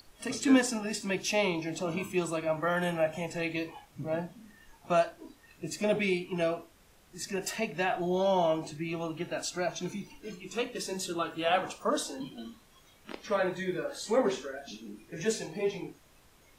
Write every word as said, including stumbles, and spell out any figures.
It takes two minutes at least to make change until he feels like I'm burning and I can't take it, right? But it's going to be, you know, it's going to take that long to be able to get that stretch. And if you if you take this into like the average person trying to do the swimmer stretch, they're just impinging